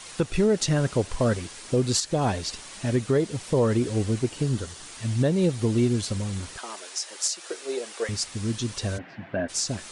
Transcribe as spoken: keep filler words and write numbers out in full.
The Puritanical party, though disguised, had a great authority over the kingdom, and many of the leaders among the Commons had secretly embraced the rigid tenets of that sect.